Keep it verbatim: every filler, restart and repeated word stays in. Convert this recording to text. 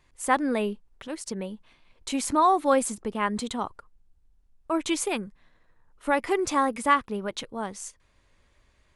Suddenly, close to me, two small voices began to talk. Or to sing, for I couldn't tell exactly which it was.